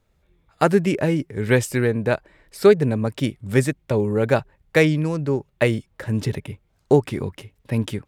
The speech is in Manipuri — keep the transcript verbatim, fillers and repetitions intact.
ꯑꯗꯨꯗꯤ ꯑꯩ ꯔꯦꯁꯇꯨꯔꯦꯟꯗ ꯁꯣꯏꯗꯅꯃꯛꯀꯤ ꯚꯤꯖꯤꯠ ꯇꯧꯔꯨꯔꯒ ꯀꯩꯅꯣꯗꯣ ꯑꯩ ꯈꯟꯖꯔꯒꯦ꯫ Okay okay thank you.